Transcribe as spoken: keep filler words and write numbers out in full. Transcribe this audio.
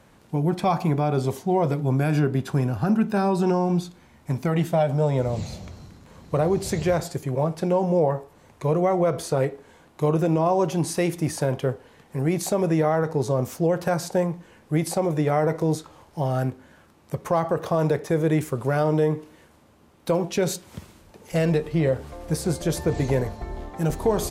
What we're talking about is a floor that will measure between one hundred thousand ohms and thirty-five million ohms. What I would suggest, if you want to know more, go to our website, go to the Knowledge and Safety Center, and read some of the articles on floor testing, read some of the articles on the proper conductivity for grounding. Don't just end it here. This is just the beginning. And of course,